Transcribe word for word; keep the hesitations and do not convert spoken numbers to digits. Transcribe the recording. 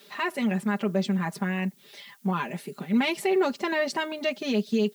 پس این قسمت رو بهشون حتما معرفی کنین. من یک سری نکته نوشتم اینجا که یکی یک